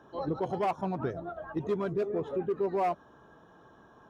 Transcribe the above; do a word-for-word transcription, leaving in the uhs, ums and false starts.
লোকসভা আসনতে ইতিমধ্যে প্ৰস্তুতি পৰ্ব